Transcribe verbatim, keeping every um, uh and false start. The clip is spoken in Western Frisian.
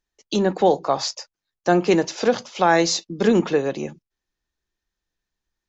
yn 'e koelkast, dan kin it fruchtfleis brún kleurje.